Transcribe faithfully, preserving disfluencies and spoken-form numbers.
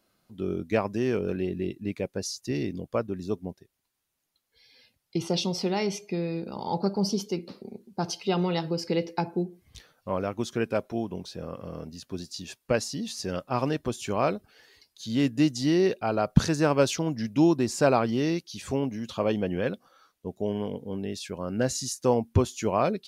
de garder les, les, les capacités et non pas de les augmenter. Et sachant cela, est-ce que, en quoi consiste particulièrement l'ergosquelette à peau ? Alors, l'ergosquelette à peau, donc, c'est un, un dispositif passif, c'est un harnais postural qui est dédié à la préservation du dos des salariés qui font du travail manuel. Donc, on, on est sur un assistant postural